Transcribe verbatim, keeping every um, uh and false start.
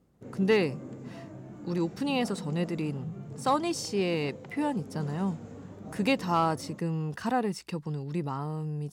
근데 우리 오프닝에서 전해드린 써니 씨의 표현 있잖아요. 그게 다 지금 카라를 지켜보는 우리 마음이